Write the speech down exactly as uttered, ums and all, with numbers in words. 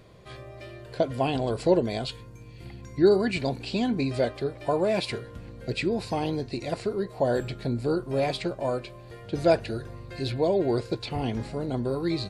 cut vinyl or photomask, your original can be vector or raster, but you will find that the effort required to convert raster art to vector is well worth the time for a number of reasons.